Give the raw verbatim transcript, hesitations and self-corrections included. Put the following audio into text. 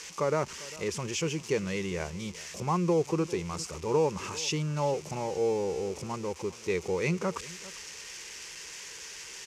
から、えー、その実証実験のエリアにコマンドを送るといいますか、ドローンの発信のこのコマンドを送ってこう遠隔